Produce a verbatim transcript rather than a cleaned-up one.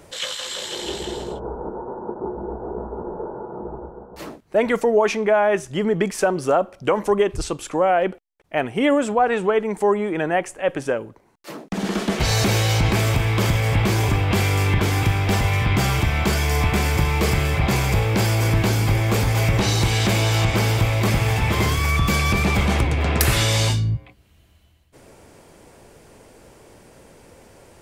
Thank you for watching, guys. Give me a big thumbs up. Don't forget to subscribe. And here is what is waiting for you in the next episode.